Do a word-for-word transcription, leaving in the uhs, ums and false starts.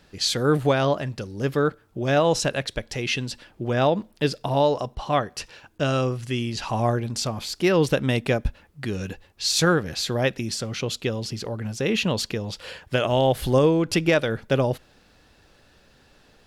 They serve well and deliver well, set expectations well, is all a part of these hard and soft skills that make up good service, right? These social skills, these organizational skills that all flow together, that all